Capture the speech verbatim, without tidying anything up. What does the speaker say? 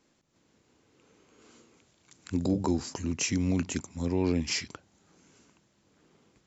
гугл включи мультик мороженщик